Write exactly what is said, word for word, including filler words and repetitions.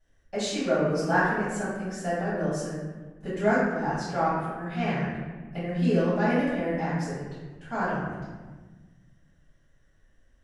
As she rose, laughing at something said by Wilson, the drug glass dropped from her hand, and her heel, by an apparent accident, trod on it.